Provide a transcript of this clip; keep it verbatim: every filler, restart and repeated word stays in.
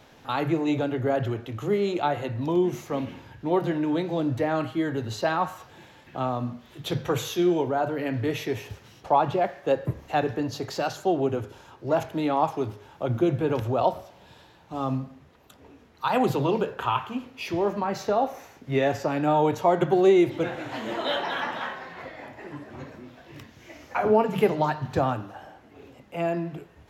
Ivy League undergraduate degree. I had moved from northern New England down here to the south um, to pursue a rather ambitious project that, had it been successful, would have left me off with a good bit of wealth. Um, I was a little bit cocky, sure of myself. Yes, I know, it's hard to believe, but I wanted to get a lot done. And